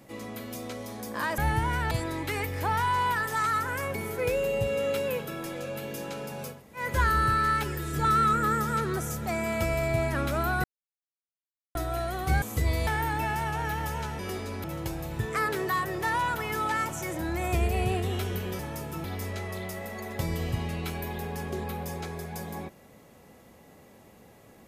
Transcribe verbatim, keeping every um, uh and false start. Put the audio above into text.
I sing because I'm free. His eyes on the sparrow, and I know he watches me.